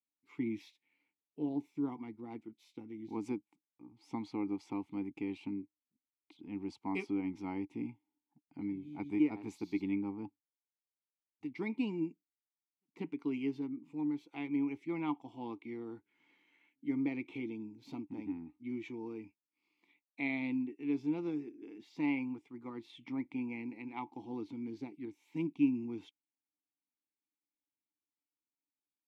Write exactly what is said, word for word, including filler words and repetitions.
priest all throughout my graduate studies. Was it some sort of self-medication in response it, to anxiety? I mean, at, the, yes. at least the beginning of it? The drinking typically is a form of, I mean, if you're an alcoholic, you're you're medicating something, mm-hmm. usually. And there's another saying with regards to drinking and, and alcoholism is that your thinking was